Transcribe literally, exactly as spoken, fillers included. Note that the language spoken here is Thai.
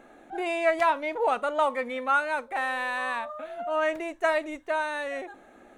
ดีอยากมีผัวตลกอย่างนี้มากอะแกโอ้ยดีใจดีใจ